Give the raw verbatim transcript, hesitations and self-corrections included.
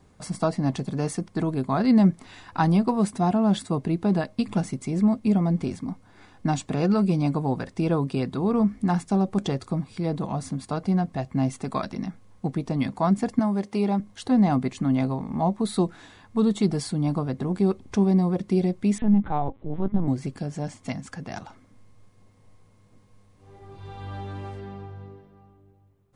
osamsto četrdeset druge. godine, a njegovo stvaralaštvo pripada i klasicizmu i romantizmu. Naš predlog je njegova uvertira u G-duru, nastala početkom hiljadu osamsto petnaeste. godine. U pitanju je koncertna uvertira, što je neobično u njegovom opusu, budući da su njegove druge čuvene uvertire pisane kao uvodna muzika za scenska dela.